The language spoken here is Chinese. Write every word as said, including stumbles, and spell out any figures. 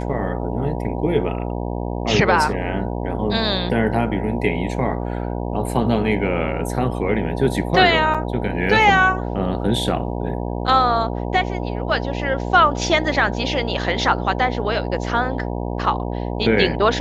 串儿好像也挺贵吧，二十块钱。然后，嗯，但是它比如说你点一串儿，然后放到那个餐盒里面就几块肉，对呀，就感觉对呀，很嗯很少，对。嗯，但是你如果就是放签子上，即使你很少的话，但是我有一个参考，你顶对。多